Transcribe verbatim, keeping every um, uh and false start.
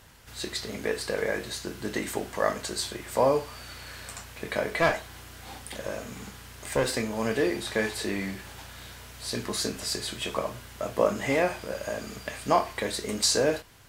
sixteen bit stereo, just the, the default parameters for your file. Click OK. Um, first thing we want to do is go to Simple Synthesis, which I've got a button here, but um, if not, go to Insert,